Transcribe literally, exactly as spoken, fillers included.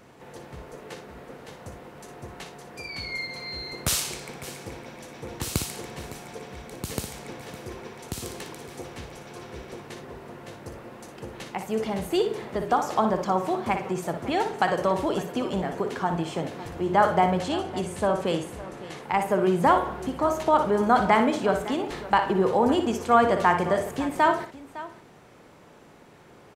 As you can see, the dots on the tofu have disappeared, but the tofu is still in a good condition, without damaging its surface. As a result, pickle spot will not damage your skin, but it will only destroy the targeted skin cell.